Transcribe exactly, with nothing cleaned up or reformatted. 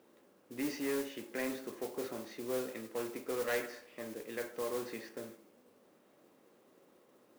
This year she plans to focus on civil and political rights and the electoral system.